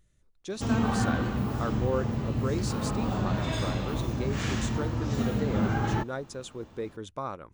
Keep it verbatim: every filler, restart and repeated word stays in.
Just out of sight are moored a brace of steam pilot drivers engaged in strengthening the dam which unites us with Baker's Bottom.